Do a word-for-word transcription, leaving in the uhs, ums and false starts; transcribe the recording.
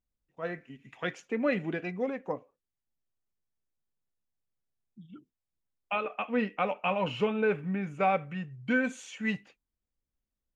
Il croyait, il- il croyait que c'était moi, il voulait rigoler, quoi. Je- Alors, ah oui, alors, alors j'enlève mes habits de suite.